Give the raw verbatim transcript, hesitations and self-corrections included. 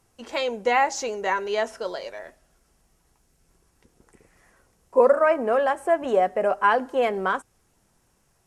He came dashing down the escalator. Conroy no la sabía, pero alguien más